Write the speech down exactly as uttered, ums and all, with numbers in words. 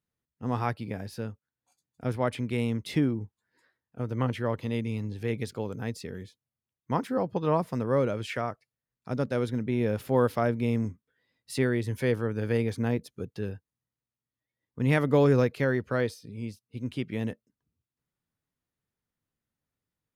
I'm a hockey guy, so I was watching game two of the Montreal Canadiens Vegas Golden Knights series. Montreal pulled it off on the road. I was shocked. I thought that was going to be a four or five game series in favor of the Vegas Knights, but uh, when you have a goalie like Carey Price, he's he can keep you in it.